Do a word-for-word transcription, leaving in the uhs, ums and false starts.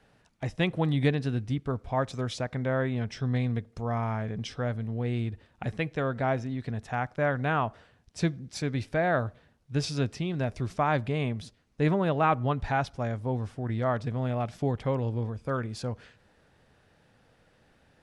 I think when you get into the deeper parts of their secondary, you know, Trumaine McBride and Trevin Wade, I think there are guys that you can attack there. Now, to to be fair, this is a team that through five games, they've only allowed one pass play of over forty yards. They've only allowed four total of over thirty. So